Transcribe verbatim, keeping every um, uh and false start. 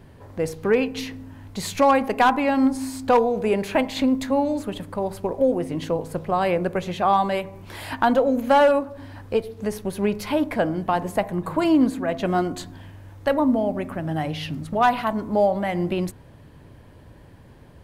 This breach destroyed the gabions, stole the entrenching tools, which of course were always in short supply in the British Army, and although it, this was retaken by the Second Queen's Regiment, there were more recriminations. Why hadn't more men been